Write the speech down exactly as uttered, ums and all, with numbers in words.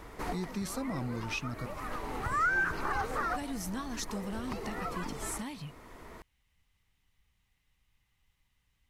И ты сама можешь накопить. Гарри знала, что Авраам так ответит Саре.